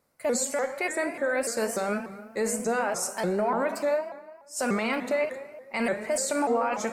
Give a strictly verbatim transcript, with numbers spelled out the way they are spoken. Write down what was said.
Constructive empiricism is thus a normative, semantic, and epistemological